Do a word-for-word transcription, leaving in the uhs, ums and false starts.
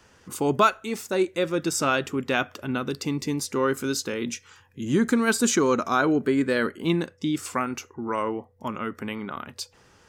before. But if they ever decide to adapt another Tintin story for the stage, you can rest assured I will be there in the front row on opening night.